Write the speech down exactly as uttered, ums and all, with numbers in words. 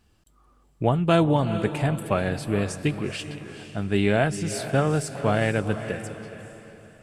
One by one the campfires were extinguished, and the oasis fell as quiet as a desert.